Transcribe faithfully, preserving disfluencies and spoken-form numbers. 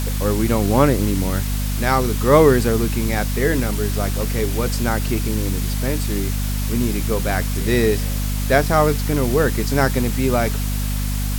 or we don't want it anymore. Now the growers are looking at their numbers like, okay, what's not kicking in the dispensary? We need to go back to this. That's how it's going to work. It's not going to be like,